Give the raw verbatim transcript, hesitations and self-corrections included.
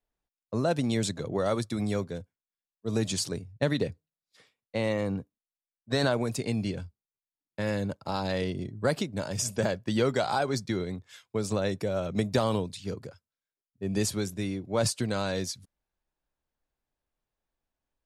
eleven years ago where I was doing yoga religiously every day. And then I went to India and I recognized that the yoga I was doing was like uh, McDonald's yoga. And this was the westernized